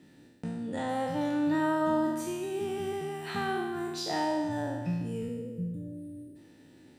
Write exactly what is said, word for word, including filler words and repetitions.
Never know, dear, how much I love you.